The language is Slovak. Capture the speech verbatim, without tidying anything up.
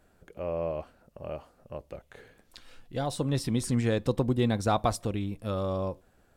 a, a, a tak. Ja osobne si myslím, že toto bude inak zápas, ktorý uh,